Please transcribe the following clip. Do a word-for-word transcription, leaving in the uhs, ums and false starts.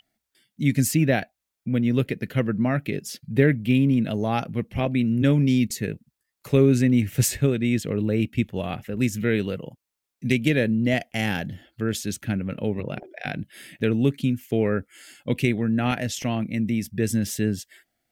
You can see that when you look at the covered markets, they're gaining a lot, but probably no need to close any facilities or lay people off, at least very little. They get a net add versus kind of an overlap add. They're looking for, okay, we're not as strong in these businesses.